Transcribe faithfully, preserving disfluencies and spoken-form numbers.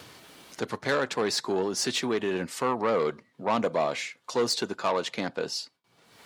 The preparatory school is situated in Fir Road, Rondebosch, close to the college campus.